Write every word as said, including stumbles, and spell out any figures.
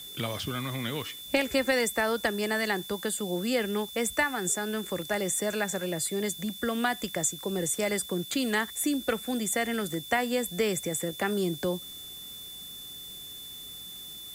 La basura no es un negocio. El jefe de Estado también adelantó que su gobierno está avanzando en fortalecer las relaciones diplomáticas y comerciales con China sin profundizar en los detalles de este acercamiento.